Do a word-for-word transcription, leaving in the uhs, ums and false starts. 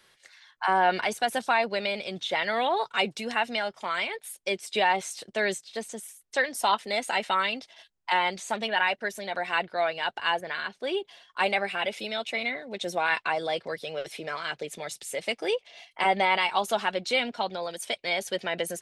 Um, I specify women in general. I do have male clients. It's just, there's just a certain softness I find, and something that I personally never had growing up as an athlete. I never had a female trainer, which is why I like working with female athletes more specifically. And then I also have a gym called No Limits Fitness with my business